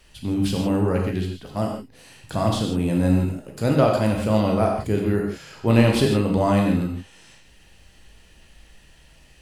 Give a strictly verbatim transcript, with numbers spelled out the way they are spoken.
move somewhere where I could just hunt constantly. And then Gundog kind of fell in my lap because we were, one day I'm sitting on the blind and